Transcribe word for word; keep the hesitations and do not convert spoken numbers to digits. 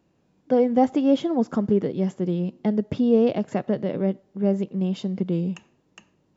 the investigation was completed yesterday and the P A accepted the resignation today